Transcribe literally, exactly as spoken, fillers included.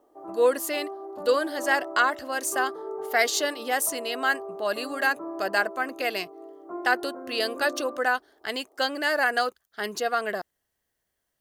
गोडसेन दोन हजार आठ वर्सा फॅशन ह्या सिनेमांत बॉलिवूडांत पदार्पण केलें, तातूंत प्रियंका चोपडा आनी कंगना रानौत हांचे वांगडा.